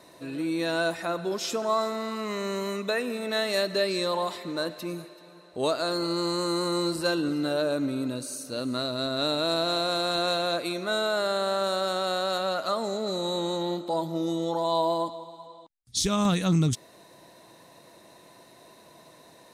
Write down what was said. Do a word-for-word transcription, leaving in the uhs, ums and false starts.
الرياح بشرا بين يدي رحمته وأنزلنا من السماء ماء طهورا. Siya ay ang nag